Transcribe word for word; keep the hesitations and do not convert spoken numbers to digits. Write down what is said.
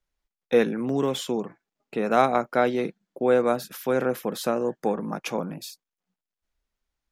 El muro sur, que da a calle Cuevas fue reforzado por machones.